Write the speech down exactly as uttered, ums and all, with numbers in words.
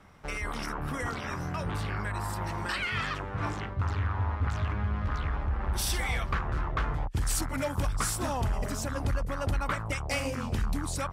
Aries, Aquarius, O G medicine, man. Yeah. Supernova, slow. It's a cellar with a bullet when I wreck that A. Do something.